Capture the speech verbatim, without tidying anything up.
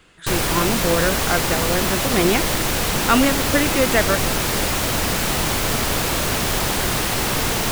actually on the border of Delaware and Pennsylvania. Um, we have a pretty good diversity.